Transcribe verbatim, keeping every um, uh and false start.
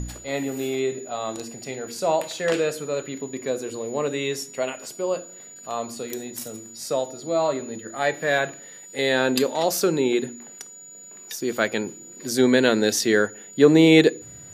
And you'll need um, this container of salt. Share this with other people because there's only one of these. Try not to spill it. Um, so you'll need some salt as well. You'll need your iPad. And you'll also need, see if I can zoom in on this here, you'll need